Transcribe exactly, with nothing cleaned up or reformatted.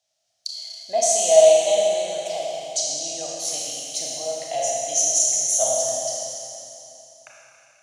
Messier then relocated to New York City to work as a business consultant.